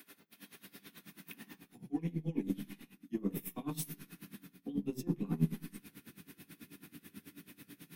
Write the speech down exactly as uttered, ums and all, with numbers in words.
Holy moly, you were fast on the zip line.